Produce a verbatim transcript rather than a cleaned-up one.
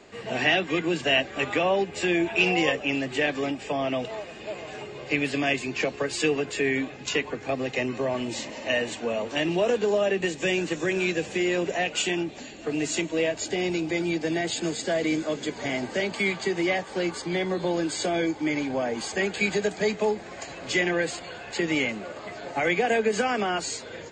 Uh, how good was that? A gold to India in the javelin final. He was amazing, Chopra. Silver to Czech Republic and bronze as well. And what a delight it has been to bring you the field action from this simply outstanding venue, the National Stadium of Japan. Thank you to the athletes, memorable in so many ways. Thank you to the people, generous to the end. Arigato gozaimasu.